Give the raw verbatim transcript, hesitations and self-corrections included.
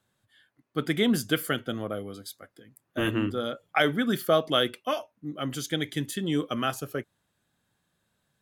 But the game is different than what I was expecting. And mm-hmm. uh, I really felt like, oh, I'm just going to continue a Mass Effect